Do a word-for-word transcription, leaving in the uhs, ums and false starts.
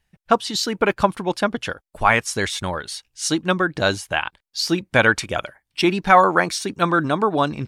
Helps you sleep at a comfortable temperature, quiets their snores. Sleep Number does that. Sleep better together. J D Power ranks Sleep Number number one in